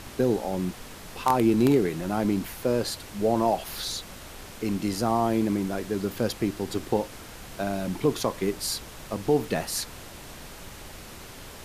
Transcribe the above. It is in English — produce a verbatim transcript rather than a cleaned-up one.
built on pioneering, and I mean first one-offs in design. I mean, like they're the first people to put um, plug sockets above desks